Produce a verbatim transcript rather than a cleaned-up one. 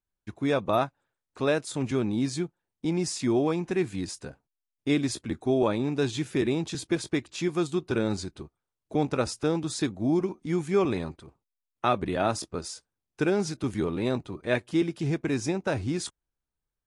de Cuiabá, Cledson Dionísio, iniciou a entrevista. Ele explicou ainda as diferentes perspectivas do trânsito, contrastando o seguro e o violento. Abre aspas, trânsito violento é aquele que representa risco